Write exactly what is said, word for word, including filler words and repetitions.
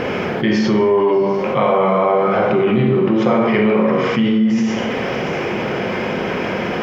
is to uh, have to you need to do some payment of the fees